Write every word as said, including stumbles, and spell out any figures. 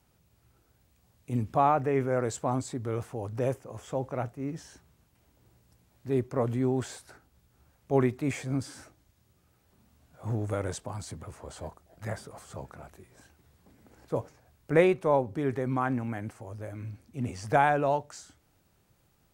In part, they were responsible for the death of Socrates. They produced politicians who were responsible for the death of Socrates. So Plato built a monument for them in his dialogues,